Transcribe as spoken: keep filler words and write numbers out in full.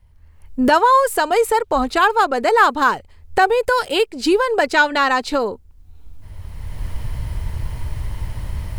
દવાઓ સમયસર પહોંચાડવા બદલ આભાર. તમે તો એક જીવન બચાવનારા છો.